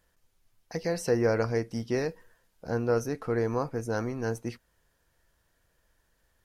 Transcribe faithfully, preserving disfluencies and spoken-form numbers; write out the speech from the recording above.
اگر سیارههای دیگه به اندازهی کرهی ماه به زمین نزدیک